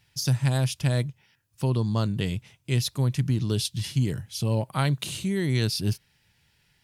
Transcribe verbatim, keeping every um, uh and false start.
It's the hashtag Photo Monday. It's going to be listed here. So I'm curious if